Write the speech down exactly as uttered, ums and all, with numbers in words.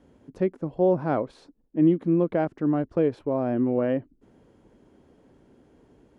Take the whole house, and you can look after my place while I am away."